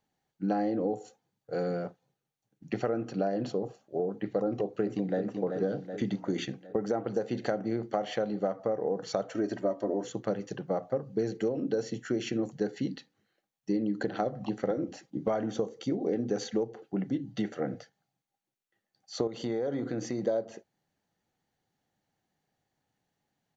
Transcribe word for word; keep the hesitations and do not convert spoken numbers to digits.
line of uh, different lines of or different operating lines for the feed equation. For example, the feed can be partially vapor or saturated vapor or superheated vapor. Based on the situation of the feed, then you can have different values of Q and the slope will be different. So here you can see that